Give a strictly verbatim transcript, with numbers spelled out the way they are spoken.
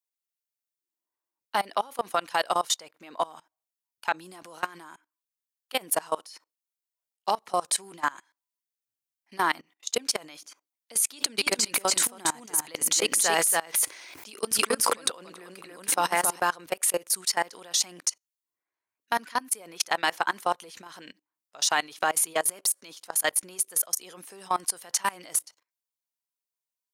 Ein Ohrwurm von Karl Orff steckt mir im Ohr. Carmina Burana. Gänsehaut. Opportuna. Nein, stimmt ja nicht. Es geht um die Göttin Fortuna, Fortuna des blinden Schicksals, Schicksals, die uns die Glück und Unglück in unvorhersehbarem Wechsel zuteilt oder schenkt. Man kann sie ja nicht einmal verantwortlich machen. Wahrscheinlich weiß sie ja selbst nicht, was als nächstes aus ihrem Füllhorn zu verteilen ist.